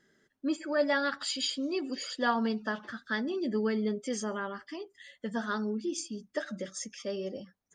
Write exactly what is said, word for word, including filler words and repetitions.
Mi twala aqcic-nni bu teclaɣumin tarqaqanin d wallen tizraraqin, dɣa ul-is yeddeqdeq seg tayri.